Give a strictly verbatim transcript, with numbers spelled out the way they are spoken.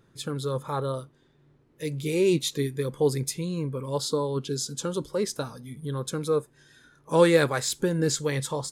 in terms of how to engage the, the opposing team, but also just in terms of play style. You you know, in terms of, oh yeah, if I spin this way and toss